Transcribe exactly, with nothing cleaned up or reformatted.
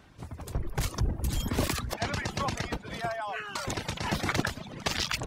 Enemy dropping into the A R.